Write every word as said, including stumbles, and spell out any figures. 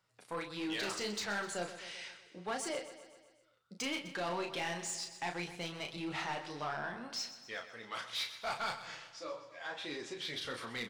for you, yeah. just in terms of, was it, did it go against everything that you had learned? Yeah, pretty much. So actually, it's an interesting story for me.